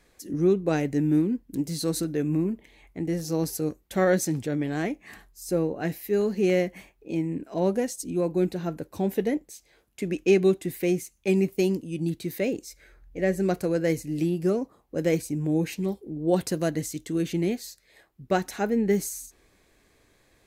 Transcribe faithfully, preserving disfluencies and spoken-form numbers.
ruled by the moon. This is also the moon, and this is also Taurus and Gemini. So I feel here in August, you are going to have the confidence to be able to face anything you need to face. It doesn't matter whether it's legal, whether it's emotional, whatever the situation is. But having this